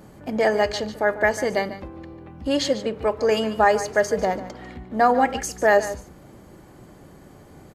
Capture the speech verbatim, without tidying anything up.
In the election for president, he should be proclaimed vice president. No one expressed